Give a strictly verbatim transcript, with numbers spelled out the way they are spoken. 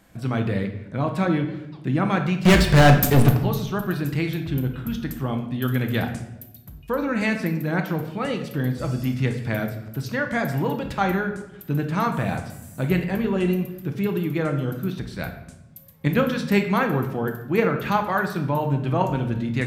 of my day, and I'll tell you, the Yamaha D T X pad is the closest representation to an acoustic drum that you're going to get. Further enhancing the natural playing experience of the D T X pads, the snare pad's a little bit tighter than the tom pads, again emulating the feel that you get on your acoustic set. And don't just take my word for it, we had our top artists involved in the development of the D T X